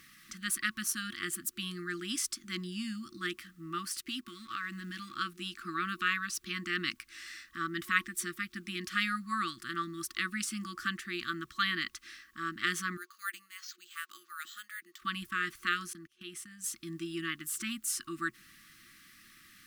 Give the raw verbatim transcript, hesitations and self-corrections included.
to this episode as it's being released, then you, like most people, are in the middle of the coronavirus pandemic. Um, in fact, it's affected the entire world and almost every single country on the planet. Um, as I'm recording this, we have over one hundred twenty-five thousand cases in the United States, over